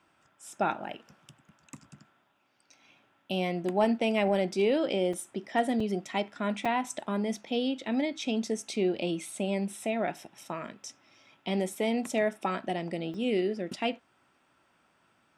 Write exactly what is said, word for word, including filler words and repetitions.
Spotlight. And the one thing I want to do is, because I'm using type contrast on this page, I'm going to change this to a sans serif font. And the sans serif font that I'm going to use, or type,